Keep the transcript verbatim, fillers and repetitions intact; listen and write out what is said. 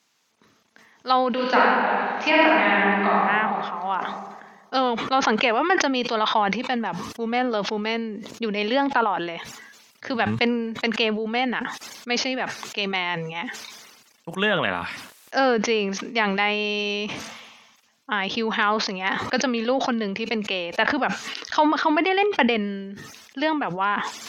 เราดูจากเทียบกับงานก่อนหน้าของเขาอ่ะเออเราสังเกตว่ามันจะมีตัวละครที่เป็นแบบ woman love woman อยู่ในเรื่องตลอดเลยคือแบบเป็นเป็นเกย์ woman อ่ะไม่ใช่แบบเกย์แมนเงี้ยทุกเรื่องเลยเหรอเออจริงอย่างในอ่า Hill House อย่างเงี้ยก็จะมีลูกคนหนึ่งที่เป็นเกย์แต่คือแบบเขาเขาไม่ได้เล่นประเด็นเรื่องแบบว่า